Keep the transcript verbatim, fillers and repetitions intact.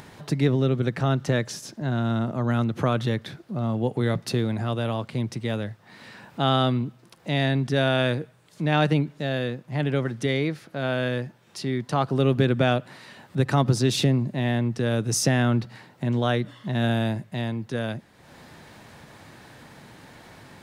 To give a little bit of context uh, around the project, uh, what we're up to and how that all came together. Um, and uh, now I think uh, hand it over to Dave uh, to talk a little bit about the composition and uh, the sound and light uh, and uh,